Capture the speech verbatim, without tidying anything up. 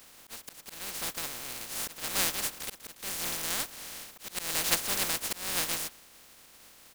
C'est vraiment juste pour préciser. La gestion des matières